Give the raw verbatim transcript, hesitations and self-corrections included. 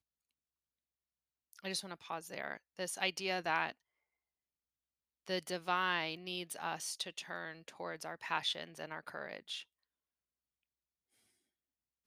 I just want to pause there. This idea that the divine needs us to turn towards our passions and our courage.